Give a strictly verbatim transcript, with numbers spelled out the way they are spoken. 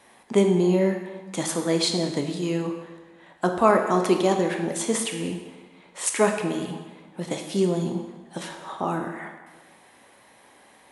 the mere desolation of the view, apart altogether from its history, struck me with a feeling of horror.